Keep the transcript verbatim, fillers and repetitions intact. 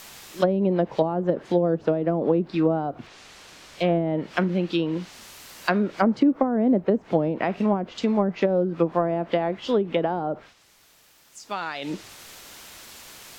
laying in the closet floor so I don't wake you up. And I'm thinking, I'm I'm too far in at this point. I can watch two more shows before I have to actually get up. It's fine.